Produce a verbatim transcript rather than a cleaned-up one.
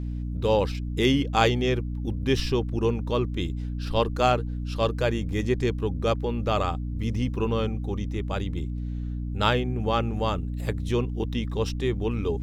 দশ এই আইনের উদ্দেশ্য পূরণকল্পে সরকার সরকারী গেজেটে প্রজ্ঞাপন দ্বারা বিধি প্রণয়ন করিতে পারিবে। নাইন ওয়ান ওয়ান একজন অতি কষ্টে বলল